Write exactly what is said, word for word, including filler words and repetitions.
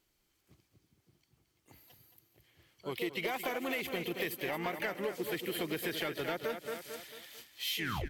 Ok, Tiga, asta rămâne aici pentru teste. Am marcat locul, să știu să o găsesc și altă dată. Și...